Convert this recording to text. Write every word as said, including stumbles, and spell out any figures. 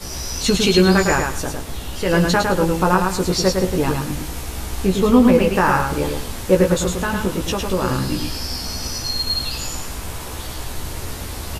Si uccide una ragazza, si è lanciata da un palazzo di sette piani. Il suo nome era Italia e aveva soltanto diciotto anni.